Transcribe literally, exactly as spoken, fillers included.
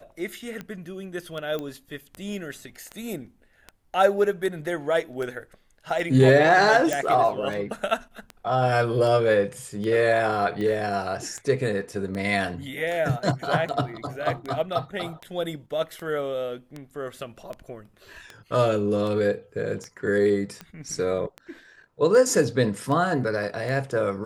If she had been doing this when I was fifteen or sixteen, I would have been there right with her, hiding yes, my jacket all as right. well. I love it. Yeah, yeah, sticking it to the man. Yeah, exactly, exactly. I'm not paying twenty bucks for a, for some popcorn. I love it. That's great. So, well, this has been fun, but I, I have to